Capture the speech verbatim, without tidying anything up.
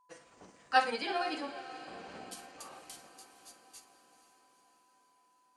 Каждую неделю новое видео.